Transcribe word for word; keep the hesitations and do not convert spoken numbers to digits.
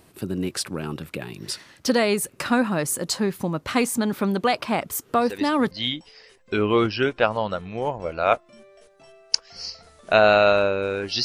for the next round of games. Today's co-hosts are two former pacemen from the Black Caps, both now... Dit, heureux jeu, perdant en amour, voilà. Euh,